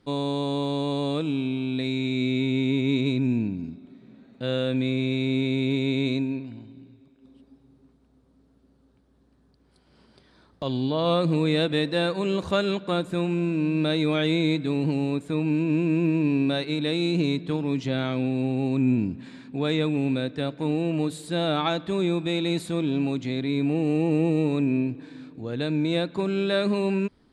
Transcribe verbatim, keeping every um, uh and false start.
آمين. الله يبدأ الخلق ثم يعيده ثم إليه ترجعون ويوم تقوم الساعة يبلس المجرمون ولم يكن لهم